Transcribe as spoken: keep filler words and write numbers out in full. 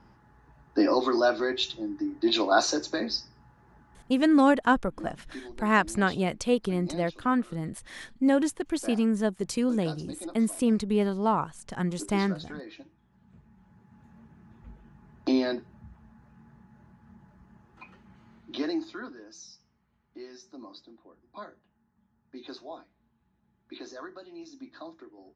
They over-leveraged in the digital asset space. Even Lord Uppercliff, perhaps not yet taken into their confidence, noticed the proceedings of the two ladies and seemed to be at a loss to understand them. And getting through this is the most important part. Because why? Because everybody needs to be comfortable